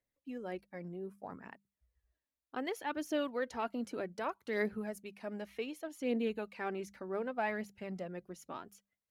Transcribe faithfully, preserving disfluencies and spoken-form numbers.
Hope you like our new format. On this episode, we're talking to a doctor who has become the face of San Diego County's coronavirus pandemic response.